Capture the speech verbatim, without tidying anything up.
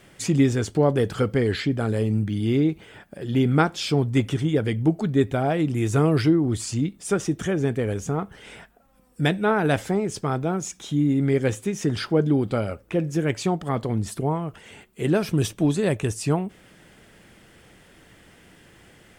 Si les espoirs d'être repêchés dans la N B A, les matchs sont décrits avec beaucoup de détails, les enjeux aussi. Ça, c'est très intéressant. Maintenant, à la fin, cependant, ce qui m'est resté, c'est le choix de l'auteur. Quelle direction prend ton histoire? Et là, je me suis posé la question,